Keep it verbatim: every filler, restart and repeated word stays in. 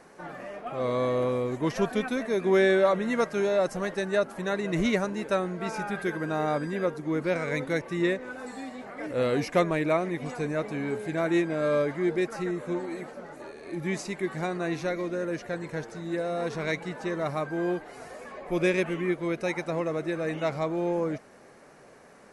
Uh, Goxotutuk, goe amini bat atzamaiten diat finalin hi handitan bizitutuk, bena amini bat goe berraren kuartie, uh, uskan mailan, ikusten diat finalin, uh, goe beti uduzik ukan aizago dela uskan ikastia, jarrakitiela habo, podere publiko etaik eta hola badiela indar habo.